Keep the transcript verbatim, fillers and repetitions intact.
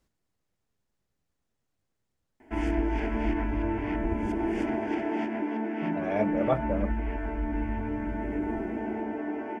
É, é bacana.